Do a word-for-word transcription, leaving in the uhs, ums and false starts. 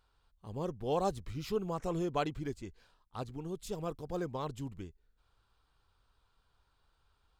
আমার বর আজ ভীষণ মাতাল হয়ে বাড়ি ফিরেছে। আজ মনে হচ্ছে আমার কপালে মার জুটবে।